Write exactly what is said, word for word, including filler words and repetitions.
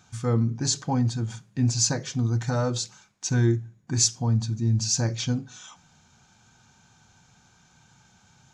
from this point of intersection of the curves to this point of the intersection.